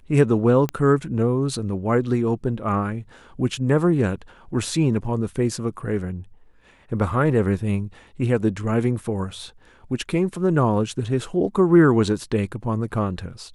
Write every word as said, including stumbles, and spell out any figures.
He had the well-curved nose and the widely opened eye, which never yet were seen upon the face of a craven. And behind everything he had the driving force, which came from the knowledge that his whole career was at stake upon the contest.